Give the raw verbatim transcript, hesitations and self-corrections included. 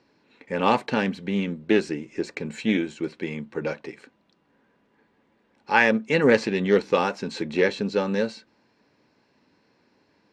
and oftentimes being busy is confused with being productive. I am interested in your thoughts and suggestions on this.